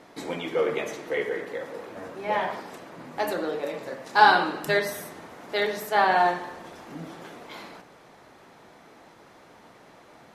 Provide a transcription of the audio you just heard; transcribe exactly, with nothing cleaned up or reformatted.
when you go against it very, very carefully. Yeah, yeah. That's a really good answer. Um, there's, there's, uh,